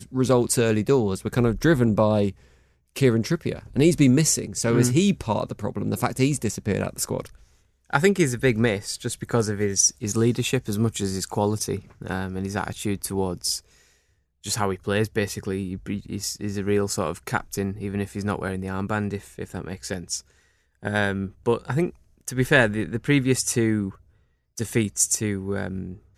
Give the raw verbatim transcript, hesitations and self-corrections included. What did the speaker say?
results early doors were kind of driven by Kieran Trippier, and he's been missing. So mm. is he part of the problem, the fact he's disappeared out of the squad? I think he's a big miss just because of his, his leadership as much as his quality um, and his attitude towards just how he plays, basically. He's, he's a real sort of captain, even if he's not wearing the armband, if if that makes sense. Um, but I think, to be fair, the, the previous two defeats to um,